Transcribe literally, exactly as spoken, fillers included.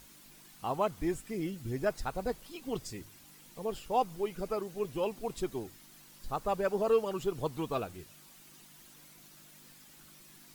আমার ডেস্কে এই ভেজা ছাতাটা কি করছে? আমার সব বই খাতার উপর জল পড়ছে তো। ছাতা ব্যবহারেও মানুষের ভদ্রতা লাগে।